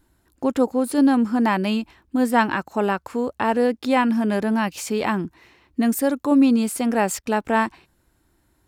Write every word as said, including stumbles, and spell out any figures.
गथ'खौ जोनोम होनानै मोजां आखल आखु आरो गियान होनो रोङाखिसै आं, नोंसोर गमिनि सेंग्रा सिख्लाफ्रा